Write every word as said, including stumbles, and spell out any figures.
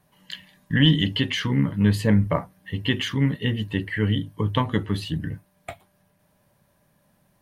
Lui et Ketchum ne s'aiment pas, et Ketchum évitait Curry autant que possible.